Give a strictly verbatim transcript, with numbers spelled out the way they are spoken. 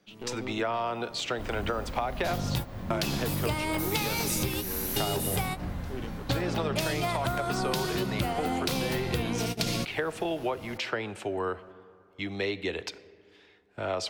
To the Beyond Strength and Endurance podcast. I'm head coach of the B S C, Kyle Moore. Today is another training talk episode, and the quote for today is, "Be careful what you train for, you may get it." Uh, so